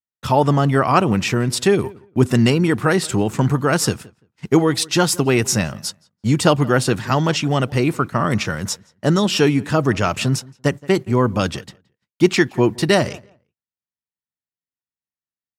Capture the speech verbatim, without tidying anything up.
Call them on your auto insurance too with the Name Your Price tool from Progressive. It works just the way it sounds. You tell Progressive how much you want to pay for car insurance, and they'll show you coverage options that fit your budget. Get your quote today